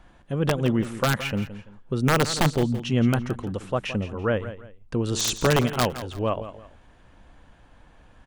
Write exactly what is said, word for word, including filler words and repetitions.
Evidently refraction was not a simple geometrical deflection of a ray. There was a spreading out as well.